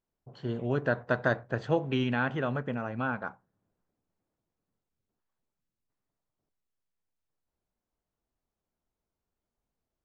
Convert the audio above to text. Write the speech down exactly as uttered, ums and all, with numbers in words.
โอเคโอ้ยแต่แต่แต่แต่โชคดีนะที่เราไม่เป็นอะไรมากอ่ะ